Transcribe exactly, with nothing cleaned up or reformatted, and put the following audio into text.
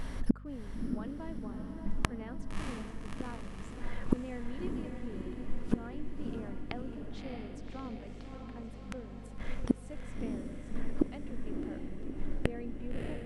The queen, one by one, pronounced the names of the flowers, when they immediately appeared, flying through the air in elegant chariots drawn by different kinds of birds, the six fairies, who entered the apartment, bearing beautiful